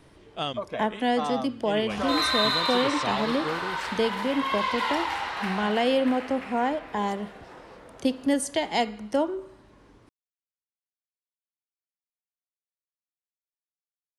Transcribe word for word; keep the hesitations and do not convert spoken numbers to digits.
আপনারা যদি পরের দিন সার্ভ করেন তাহলে দেখবেন কতটা মালাইয়ের মতো হয় আর থিকনেসটা একদম